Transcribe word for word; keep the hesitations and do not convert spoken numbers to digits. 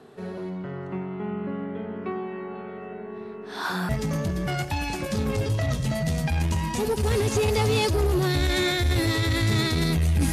Tabukwana chenda byeguluma